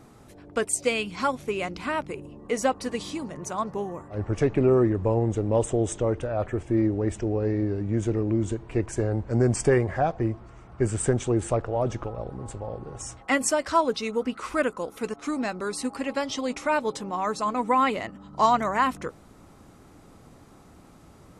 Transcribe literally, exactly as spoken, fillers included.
But staying healthy and happy is up to the humans on board. In particular, your bones and muscles start to atrophy, waste away, use it or lose it kicks in, and then staying happy is essentially the psychological elements of all this. And psychology will be critical for the crew members who could eventually travel to Mars on Orion, on or after